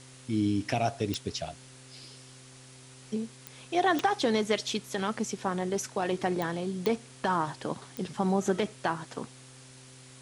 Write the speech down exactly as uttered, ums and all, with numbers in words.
i caratteri speciali. Sì. In realtà c'è un esercizio, no, che si fa nelle scuole italiane, il dettato, il famoso dettato.